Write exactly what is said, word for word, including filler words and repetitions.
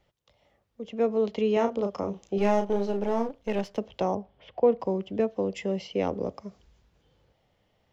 у тебя было три яблока, я одно забрал и растоптал, сколько у тебя получилось яблоко?